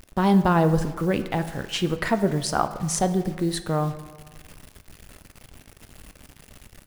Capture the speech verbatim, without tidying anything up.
By and by, with a great effort, she recovered herself and said to the goose girl,